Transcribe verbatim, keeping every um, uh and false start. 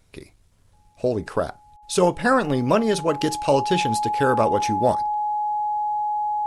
Holy crap. So apparently, money is what gets politicians to care about what you want.